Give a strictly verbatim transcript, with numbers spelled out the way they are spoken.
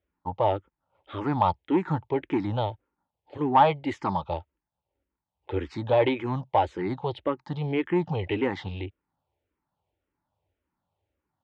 सांगपाक हांवें मात्तूय खटपट केली ना म्हूण वायट दिसता म्हाका. घरची गाडी घेवन पासयेक वचपाक तरी मेकळीक मेळटली आशिल्ली.